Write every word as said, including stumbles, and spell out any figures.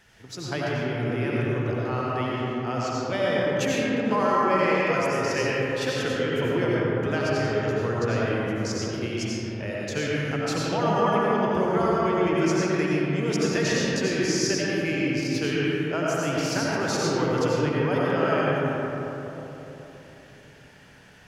Some height in the end of the Andy as well. Tune our way, as they say. Ships are beautiful. We are blessed to hear those words out from City Keys uh, too. And tomorrow morning on the programme, we'll be visiting the newest addition to City Keys too. That's the Centra store that's opening right now.